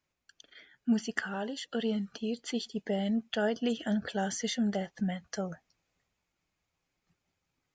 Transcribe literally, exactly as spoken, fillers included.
Musikalisch orientiert sich die Band deutlich an klassischem Death Metal.